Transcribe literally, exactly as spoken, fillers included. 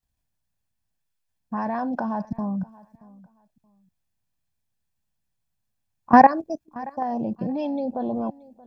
आराम कहा था। आराम किस चीज का है लेकिन? नहीं नहीं, पहले मैं